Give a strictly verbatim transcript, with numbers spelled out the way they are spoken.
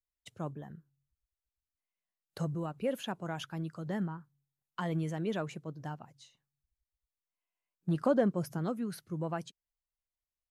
problem. To była pierwsza porażka Nikodema, ale nie zamierzał się poddawać. Nikodem postanowił spróbować